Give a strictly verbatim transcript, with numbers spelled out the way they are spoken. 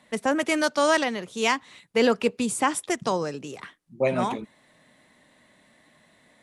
Le estás metiendo toda la energía de lo que pisaste todo el día. Bueno, ¿no? Yo...